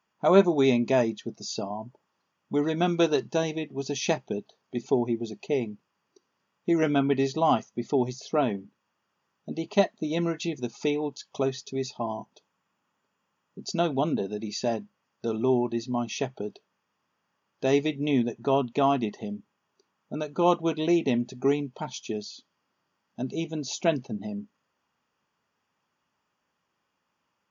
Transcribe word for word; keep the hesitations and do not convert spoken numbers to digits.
However we engage with the psalm, we remember that David was a shepherd before he was a king. He remembered his life before his throne, and he kept the imagery of the fields close to his heart. It's no wonder that he said, "The Lord is my shepherd." David knew that God guided him, and that God would lead him to green pastures, and even strengthen him.